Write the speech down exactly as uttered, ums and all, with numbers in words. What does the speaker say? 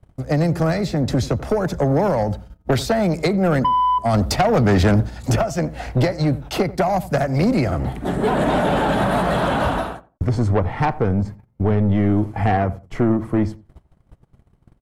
an inclination to support a world where saying ignorant on television doesn't get you kicked off that medium. This is what happens when you have true free speech.